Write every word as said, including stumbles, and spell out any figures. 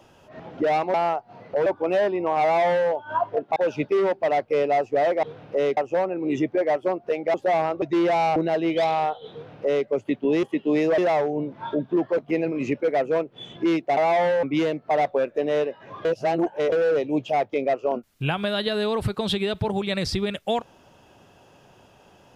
Llevamos hoy con él y nos ha dado el paso positivo para que la ciudad de Garzón, el municipio de Garzón, tenga trabajando hoy día una liga eh, constituida, constituida un, un club aquí en el municipio de Garzón y ha dado bien para poder tener esa eh, de lucha aquí en Garzón. La medalla de oro fue conseguida por Julián Steven Or